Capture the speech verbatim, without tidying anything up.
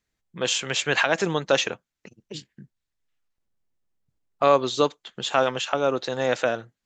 مش مش من الحاجات المنتشرة. اه بالظبط، مش حاجة مش حاجة روتينية فعلا.